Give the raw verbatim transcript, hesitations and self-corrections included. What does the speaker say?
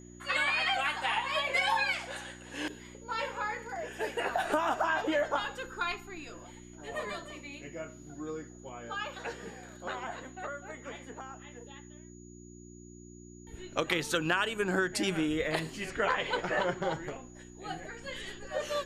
No, I got that. I knew it! My heart hurts right now. I'm about to cry for you. Is it real T V? It got really quiet. Perfectly dropped it. Okay, so not even her T V, and she's crying. Well, at first I did